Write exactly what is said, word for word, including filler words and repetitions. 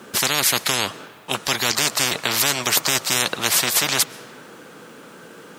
Tëras ato u përgatiti vend mbështetje dhe secilës